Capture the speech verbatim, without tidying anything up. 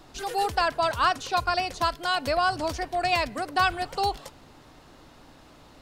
বিষ্ণুপুর তারপর আজ সকালে ছাতনা দেওয়াল ধসে পড়ে এক বৃদ্ধার মৃত্যু।